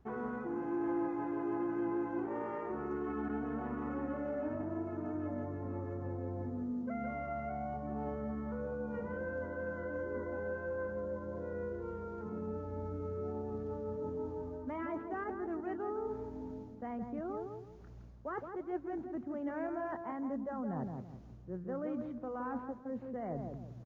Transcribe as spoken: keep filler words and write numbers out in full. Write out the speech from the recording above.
Thank you. What's the difference between Irma and a donut? The village philosopher said.